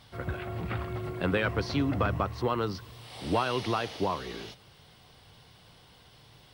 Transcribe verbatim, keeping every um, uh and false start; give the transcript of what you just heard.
Africa, and they are pursued by Botswana's wildlife warriors.